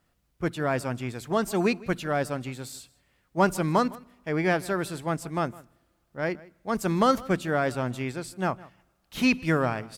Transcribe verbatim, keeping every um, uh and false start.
put your eyes on Jesus. Once a week, put your eyes on Jesus. Once a month, hey, we have services once a month, right? Once a month, put your eyes on Jesus. No, keep your eyes